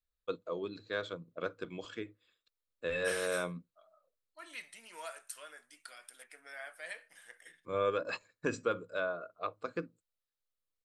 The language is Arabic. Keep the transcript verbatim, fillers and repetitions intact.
الأول كده عشان أرتب مخي. آم، قول لي اديني وقت وانا اديك وقت، لكن ما فاهم. آه، لا استنى. آه، أعتقد